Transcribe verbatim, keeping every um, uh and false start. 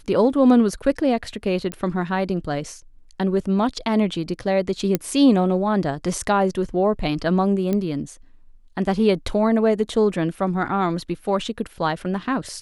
The old woman was quickly extricated from her hiding place, and with much energy declared that she had seen Onawandah disguised with war paint among the Indians, and that he had torn away the children from her arms before she could fly from the house.